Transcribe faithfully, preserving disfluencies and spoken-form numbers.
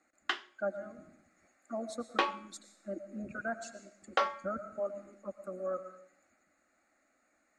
Kajal also produced an introduction to the third volume of the work.